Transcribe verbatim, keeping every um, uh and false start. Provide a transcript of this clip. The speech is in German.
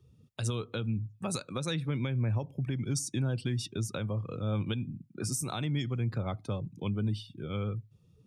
Also, ähm, was, was eigentlich mein, mein Hauptproblem ist, inhaltlich, ist einfach, äh, wenn, es ist ein Anime über den Charakter und wenn ich, äh,